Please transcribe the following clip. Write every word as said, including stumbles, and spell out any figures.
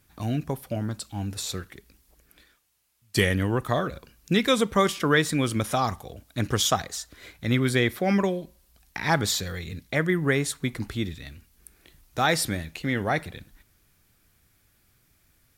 own performance on the circuit. Daniel Ricciardo. Nico's approach to racing was methodical and precise, and he was a formidable adversary in every race we competed in. The Iceman, Kimi Räikkönen.